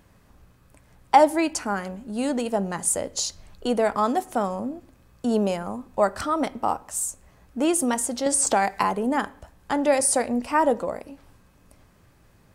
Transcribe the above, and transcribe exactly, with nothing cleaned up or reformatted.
Every time you leave a message, either on the phone, email, or comment box, these messages start adding up under a certain category.